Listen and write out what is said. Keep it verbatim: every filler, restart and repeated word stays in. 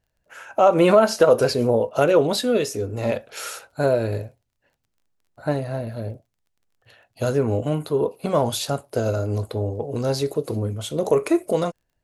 あ、見ました、私も。あれ面白いですよね。はい。はいはいはい。いや、でも本当、今おっしゃったのと同じこと思いました。だから結構なん